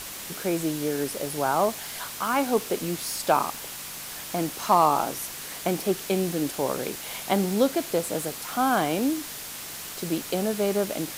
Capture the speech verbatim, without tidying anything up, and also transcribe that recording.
crazy years as well. I hope that you stop and pause and take inventory and look at this as a time to be innovative and